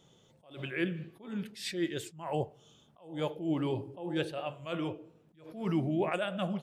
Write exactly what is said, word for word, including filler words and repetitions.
طالب العلم كل شيء يسمعه أو يقوله أو يتأمله يقوله على أنه